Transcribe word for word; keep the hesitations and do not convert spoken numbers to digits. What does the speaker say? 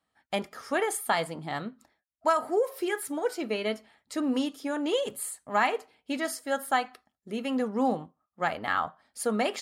and criticizing him, well, who feels motivated to meet your needs, right? He just feels like leaving the room right now. So make